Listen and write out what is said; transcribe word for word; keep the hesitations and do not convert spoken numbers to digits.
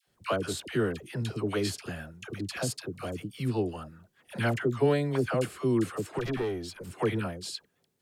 by the Spirit into the wasteland to be tested by the evil one. And after going without food for forty days and forty nights,